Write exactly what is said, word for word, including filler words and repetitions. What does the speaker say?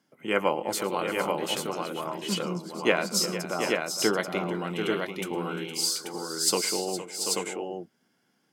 You have also a lot of foundations as well. So yeah, it's, yeah, it's about yeah, directing your money directing towards towards social social